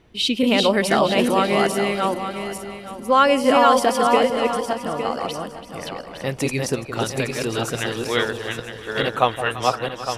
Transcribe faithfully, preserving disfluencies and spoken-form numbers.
She can handle herself as long as as long as all the stuff is good. And to give some context to listeners, we're in a conference.